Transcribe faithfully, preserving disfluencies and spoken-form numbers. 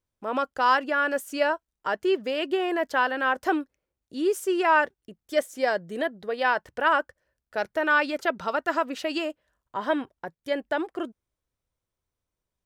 मम कार्यानस्य अतिवेगेन चालनार्थं ई सी आर् इत्यस्य दिनद्वयात् प्राक् कर्तनाय च भवतः विषये अहम् अत्यन्तं क्रुद्धः अस्मि।